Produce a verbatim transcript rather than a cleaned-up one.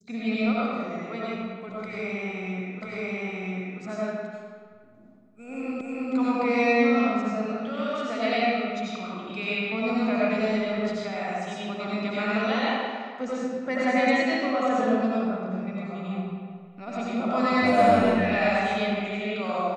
escribiendo, oye, porque porque, o sea, mm, como que no, o sea, no, yo si saliera con un chico y que pone un cartel de una chica así poniendo llamándola, pues pensaría, este tipo va a hacer lo mismo cuando termine conmigo, ¿no? Si va a poner una banderita así en público